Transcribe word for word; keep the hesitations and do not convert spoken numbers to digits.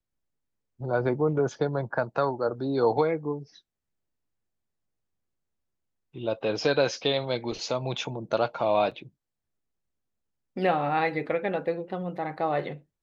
La segunda es que me encanta jugar videojuegos. Y la tercera es que me gusta mucho montar a caballo. No, ay, yo creo que no te gusta montar a caballo.